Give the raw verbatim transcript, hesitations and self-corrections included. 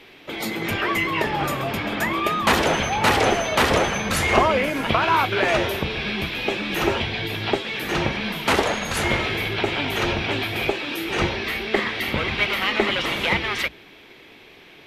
¡Soy imparable! Golpe de mano de los villanos.